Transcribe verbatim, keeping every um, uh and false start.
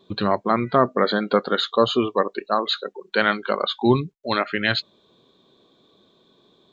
L'última planta presenta tres cossos verticals que contenen cadascun una finestra.